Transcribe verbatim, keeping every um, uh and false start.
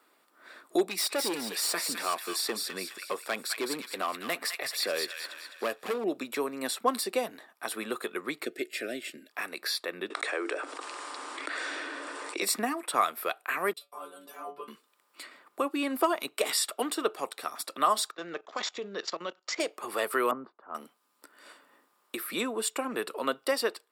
We'll be studying the second half of the Symphony of Thanksgiving in our next episode, where Paul will be joining us once again as we look at the recapitulation and extended coda. It's now time for Arid Island Album, where we invite a guest onto the podcast and ask them the question that's on the tip of everyone's tongue. If you were stranded on a desert